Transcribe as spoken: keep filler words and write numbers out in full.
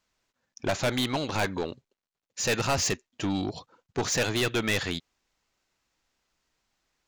La famille Mondragon cédera cette tour pour servir de mairie.